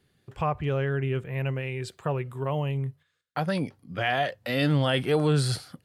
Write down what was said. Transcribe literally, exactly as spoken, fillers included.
the popularity of anime is probably growing. I think that, and like it was